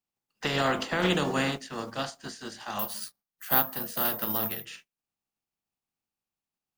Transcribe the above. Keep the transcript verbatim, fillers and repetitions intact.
They are carried away to Augustus's house, trapped inside the luggage.